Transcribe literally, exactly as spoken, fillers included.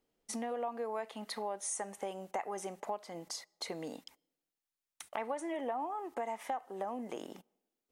was no longer working towards something that was important to me. I wasn't alone, but I felt lonely.